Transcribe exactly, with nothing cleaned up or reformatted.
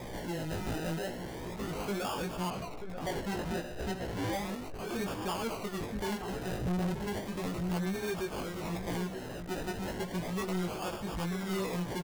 Familie,